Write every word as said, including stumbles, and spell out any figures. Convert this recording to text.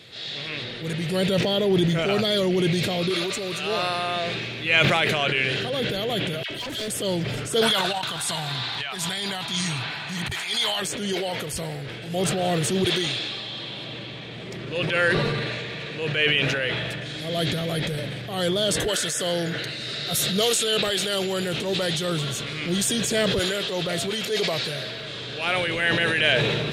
Mm-hmm. Would it be Grand Theft Auto? Would it be Fortnite? Or would it be Call of Duty? Which one would you want? Uh, yeah, probably Call of Duty. I like that. I like that. Okay, so say we got a walk-up song. Yeah. It's named after you. You can pick any artist to do your walk-up song. Multiple artists. Who would it be? Lil Durk, Lil Baby, and Drake. I like that. I like that. All right, last question. So I noticed that everybody's now wearing their throwback jerseys. When you see Tampa in their throwbacks, what do you think about that? Why don't we wear them every day?